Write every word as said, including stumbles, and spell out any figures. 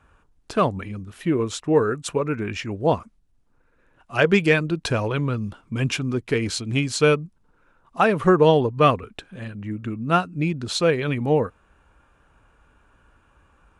Tell me in the fewest words what it is you want." I began to tell him and mentioned the case, and he said, "I have heard all about it, and you do not need to say any more."